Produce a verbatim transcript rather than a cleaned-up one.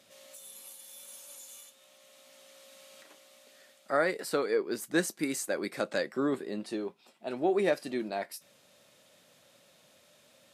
Alright, so it was this piece that we cut that groove into, and what we have to do next